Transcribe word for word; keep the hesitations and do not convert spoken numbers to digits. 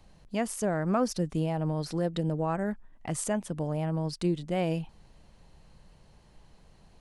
Yes, sir, most of the animals lived in the water, as sensible animals do today.